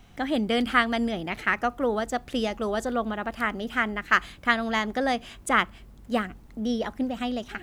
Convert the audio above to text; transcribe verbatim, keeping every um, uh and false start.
ก็เห็นเดินทางมาเหนื่อยนะคะก็กลัวว่าจะเพลียกลัวว่าจะลงมารับประทานไม่ทันนะคะทางโรงแรมก็เลยจัดอย่างดีเอาขึ้นไปให้เลยค่ะ